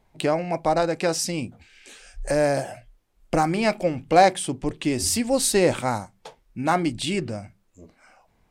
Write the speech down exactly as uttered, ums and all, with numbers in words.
que é uma parada que, assim, é, para mim é complexo, porque se você errar na medida,